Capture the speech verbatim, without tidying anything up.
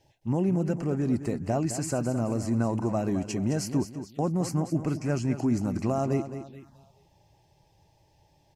Molimo da provjerite da li se sada nalazi na odgovarajućem mjestu, odnosno u prtljažniku iznad glave.